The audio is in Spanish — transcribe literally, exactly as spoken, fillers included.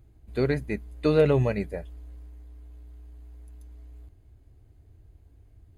Escritores de toda la humanidad.